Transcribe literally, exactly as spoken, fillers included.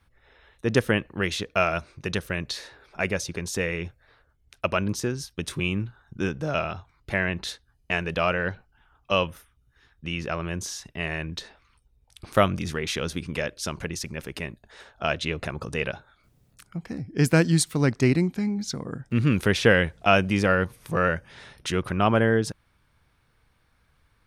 the different ratio, uh, the different, I guess you can say, abundances between the, the parent and the daughter of these elements. And from these ratios, we can get some pretty significant uh, geochemical data. Okay. Is that used for like dating things or? Mm-hmm, for sure. Uh, these are for geochronometers.